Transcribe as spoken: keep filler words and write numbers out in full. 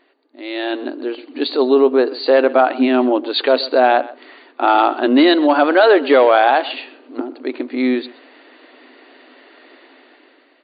And there's just a little bit said about him. We'll discuss that. Uh, and then we'll have another Joash, not to be confused.